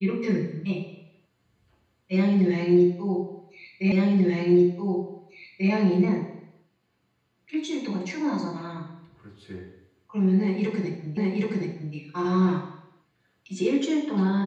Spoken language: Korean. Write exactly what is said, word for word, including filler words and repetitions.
이렇게 그랬는데 내향인 외향인이 또 내향인 외향인이 또 내향인은 일주일 동안 출근하잖아. 그렇지. 그러면은 이렇게 느낀대. 이렇게 느낀대. 아, 이제 일주일 동안